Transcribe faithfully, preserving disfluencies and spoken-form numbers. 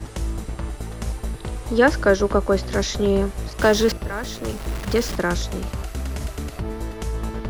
Я скажу, какой страшнее. Скажи страшный, где страшный.